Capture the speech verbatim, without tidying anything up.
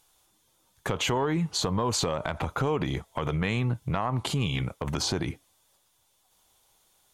Kachori, samosa, and pakodi are the main namkeen of the city.